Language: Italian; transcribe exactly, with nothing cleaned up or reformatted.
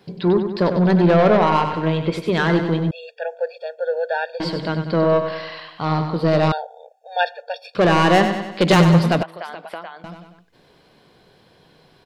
tutto. Una di loro ha problemi intestinali, quindi per un po' di tempo dovevo dargli soltanto uh, cos'era un marchio particolare che già costa abbastanza.